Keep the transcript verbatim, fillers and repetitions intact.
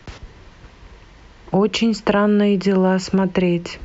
очень странные дела смотреть